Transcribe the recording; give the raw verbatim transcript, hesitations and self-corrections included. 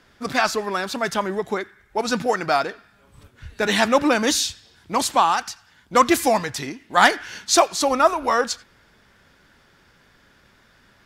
The Passover lamb, somebody tell me real quick, what was important about it? That it had no blemish, no spot, no deformity, right? So, so in other words,